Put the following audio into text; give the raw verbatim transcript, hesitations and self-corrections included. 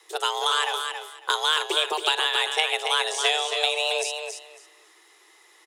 with a lot of a lot of people, but I, I take it a lot of Zoom meetings.